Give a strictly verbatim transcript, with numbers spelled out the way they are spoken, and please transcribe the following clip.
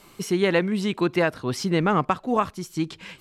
Essayé à la musique, au théâtre et au cinéma, un parcours artistique.